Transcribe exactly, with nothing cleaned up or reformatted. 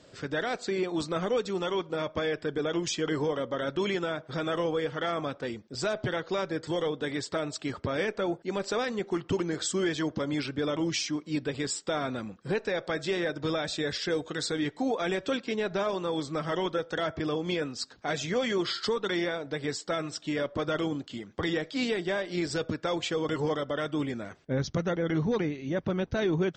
Федэрацыі ўзнагародзіў народнага паэта Беларусі Рыгора Барадуліна ганаровай граматай за пераклады твораў дагестанскіх паэтаў і мацаванне культурных сувязяў паміж Беларуссю і Дагестанам. Гэтая падзея адбылася яшчэ ў красавіку, але толькі нядаўна ўзнагарода трапіла ў Менск, а з ёю шчодрыя дагестанскія падарункі, пра якія я і запытаўся ў Рыгора Барадуліна. Спадар Рыгоры, я памятаю гэту